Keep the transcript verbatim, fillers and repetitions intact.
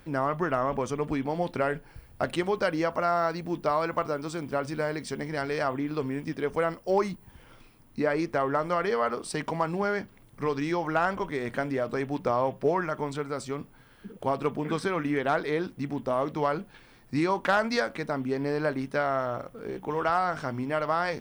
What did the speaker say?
nada el programa, por eso no pudimos mostrar a quién votaría para diputado del Departamento Central si las elecciones generales de abril dos mil veintitrés fueran hoy. Y ahí está Orlando Arévalo, seis coma nueve. Rodrigo Blanco, que es candidato a diputado por la Concertación, cuatro punto cero. Liberal, el diputado actual. Diego Candia, que también es de la lista eh, colorada. Jamín Narváez,